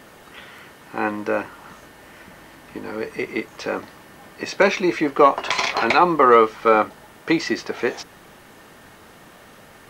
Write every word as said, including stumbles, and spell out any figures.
and uh, you know, it, it um, especially if you've got a number of uh, pieces to fit.